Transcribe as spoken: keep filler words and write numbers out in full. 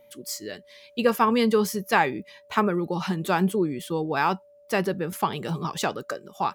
主持人，一个方面就是在于他们如果很专注于说我要在这边放一个很好笑的梗的话，